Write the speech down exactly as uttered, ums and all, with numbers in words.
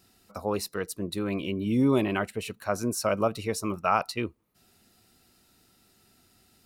the Holy Spirit's been doing in you and in Archbishop Cozzens. So I'd love to hear some of that too.